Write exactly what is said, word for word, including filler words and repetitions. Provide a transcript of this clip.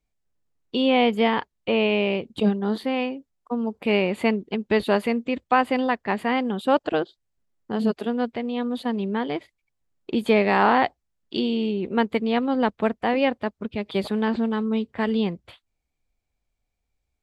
Y ella, eh, yo no sé, como que se em- empezó a sentir paz en la casa de nosotros. Nosotros no teníamos animales y llegaba y manteníamos la puerta abierta porque aquí es una zona muy caliente.